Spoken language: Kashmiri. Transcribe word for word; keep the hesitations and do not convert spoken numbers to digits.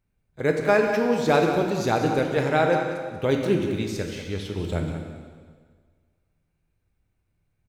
رٮ۪تہٕ کالہِ چھُ زِیٛادٕ کھۄتہٕ زِیٛادٕ درجہ حرارت دۄیترٕہ ڈگری سیلسیس روزان۔